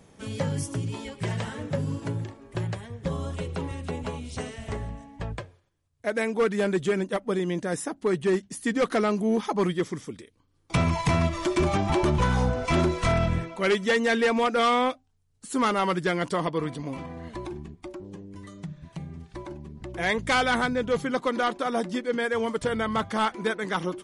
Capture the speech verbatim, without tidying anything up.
eɗen godi yande joni ƴaɓɓori min ta sappo e joyi studio Kalangu habaruje fulfulde kori jeññalli e moɗon Soumana Amadou janganto habaruji moɗon en kala hande dow filla ko darto Allah jiɓe meɗen wonɓe tawna makka nde ɓe gartoto